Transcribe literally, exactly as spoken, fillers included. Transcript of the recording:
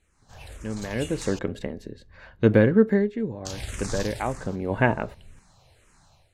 No matter the circumstances, the better prepared you are, the better outcome you'll have.